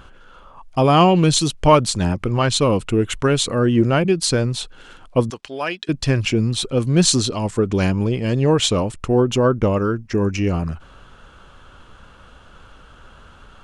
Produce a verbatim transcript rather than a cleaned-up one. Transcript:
Allow Missus Podsnap and myself to express our united sense of the polite attentions of Missus Alfred Lamley and yourself towards our daughter Georgiana.